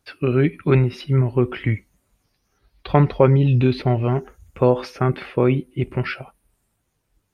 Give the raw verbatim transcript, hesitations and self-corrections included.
rue Onésime Reclus, trente-trois mille deux cent vingt Port-Sainte-Foy-et-Ponchat